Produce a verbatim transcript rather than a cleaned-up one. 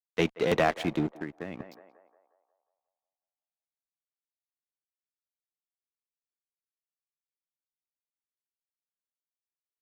they did actually do three things.